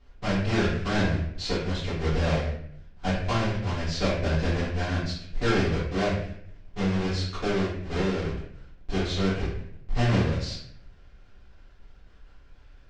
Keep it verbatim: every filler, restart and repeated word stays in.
"My dear friend," said Mister Burdell, "I find myself at an advanced period of life, in this cold world, deserted, penniless,